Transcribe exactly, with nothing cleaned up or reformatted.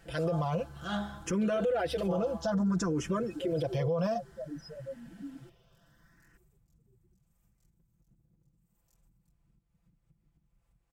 반대말 정답을 아시는 분은 짧은 문자 오십 원, 긴 문자 백 원에